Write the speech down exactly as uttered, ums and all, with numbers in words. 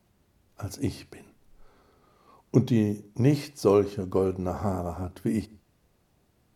als ich bin und die nicht solche goldene Haare hat wie ich.